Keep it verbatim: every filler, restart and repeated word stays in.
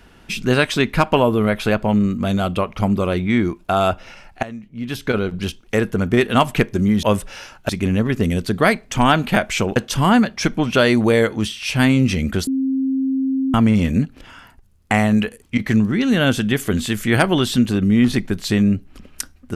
There's actually a couple of them actually up on maynard dot com dot a u, uh, and you just got to just edit them a bit. And I've kept the music of again and everything, and it's a great time capsule. A time at Triple J where it was changing because come in, and you can really notice a difference if you have a listen to the music that's in